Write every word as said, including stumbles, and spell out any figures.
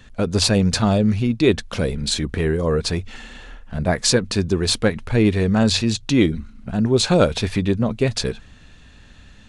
At the same time, he did claim superiority, and accepted the respect paid him as his due, and was hurt if he did not get it.